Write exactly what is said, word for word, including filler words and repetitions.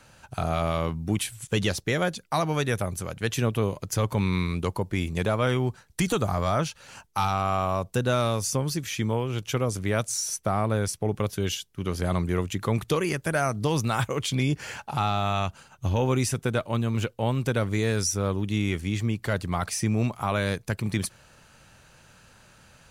Uh, buď vedia spievať, alebo vedia tancovať. Väčšinou to celkom dokopy nedávajú. Ty to dávaš a teda som si všimol, že čoraz viac stále spolupracuješ túto s Jánom Dirovčíkom, ktorý je teda dosť náročný a hovorí sa teda o ňom, že on teda vie z ľudí vyžmýkať maximum, ale takým tým